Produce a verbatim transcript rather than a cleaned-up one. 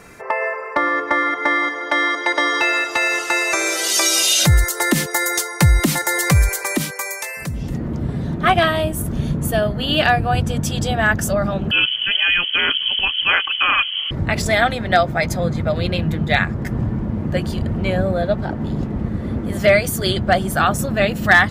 Hi guys! So we are going to T J Maxx or Home. Actually, I don't even know if I told you, but we named him Jack. The cute new little puppy. He's very sweet, but he's also very fresh.